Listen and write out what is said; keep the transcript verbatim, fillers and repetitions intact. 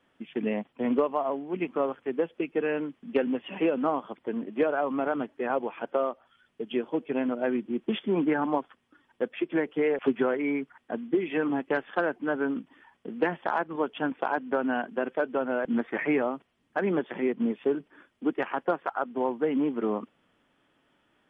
مثل هنگاوا اولی که وقت دست بکرن گل مسیحیه ناخفتن دیار او مرمک بهاب و حتی جه خود کرن و اوی دی پشتین دی همه بشکل که فجایی بیجم هکاس خلط نبن ده ساعت و چند ساعت دانه در فد دانه مسیحیه همین مسیحیت مثل قلت حتى ساعت دوازده نیورو